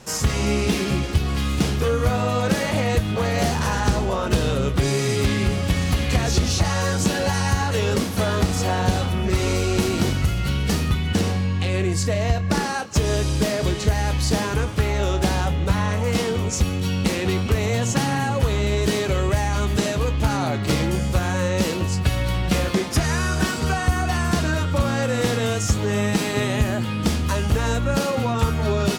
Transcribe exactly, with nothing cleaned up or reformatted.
See the road ahead where I wanna be, 'cause she shines a light in front of me. Any step I took, there were traps and a field of mines. Any place I waited around, there were parking fines. Every time I thought I'd avoided a snare, another one would